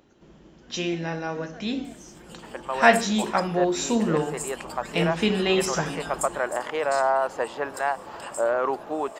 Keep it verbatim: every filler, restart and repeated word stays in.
Jailalawati, Haji Ambo Sulo, and Finlayson. الفترة الأخيرة سجلنا ركود